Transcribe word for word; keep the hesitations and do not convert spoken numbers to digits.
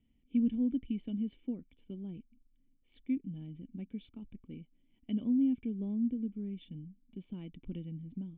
He would hold a piece on his fork to the light, scrutinize it microscopically, and only after long deliberation decide to put it in his mouth.